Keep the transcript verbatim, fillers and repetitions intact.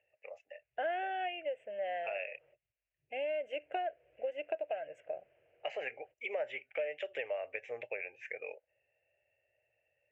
ってますね。ああ、いいですね。はい。えー、実家、ご実家とかなんですか？あ、そうですね。今実家にちょっと今別のところいるんですけど。